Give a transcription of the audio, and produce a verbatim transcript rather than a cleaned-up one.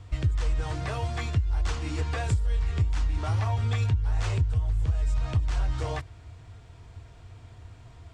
They don't know me, I could be your best friend, and you be my homie. I ain't gon' flex, I'm not gon'